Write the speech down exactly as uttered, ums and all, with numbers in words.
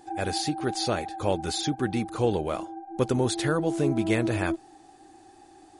at a secret site called the Super Deep Kola Well. But the most terrible thing began to happen.